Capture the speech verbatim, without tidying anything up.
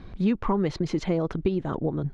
You promised Missus Hale to be that woman.